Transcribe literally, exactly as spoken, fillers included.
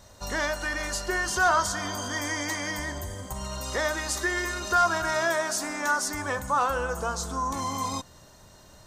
Qué tristeza sin fin, qué distinta Venecia si me faltas tú.